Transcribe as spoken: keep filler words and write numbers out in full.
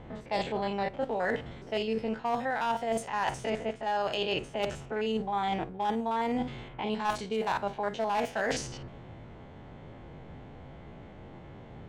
for scheduling with the board. So you can call her office at six six zero, eight eight six, three one one one, and you have to do that before July first.